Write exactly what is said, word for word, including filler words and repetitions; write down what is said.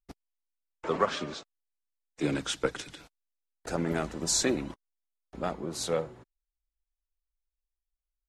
The Russians. The unexpected. Coming out of the sea. That was, uh...